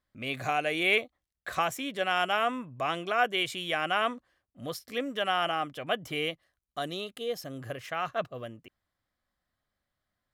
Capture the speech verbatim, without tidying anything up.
मेघालये खासीजनानां बाङ्ग्लादेशीयानां मुस्लिम्जनानां च मध्ये अनेके सङ्घर्षाः भवन्ति।